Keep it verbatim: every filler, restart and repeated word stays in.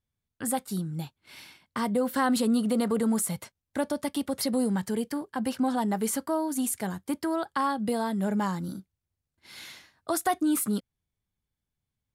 Zatím ne. A doufám, že nikdy nebudu muset. Proto taky potřebuju maturitu, abych mohla na vysokou, získala titul a byla normální. Ostatní sní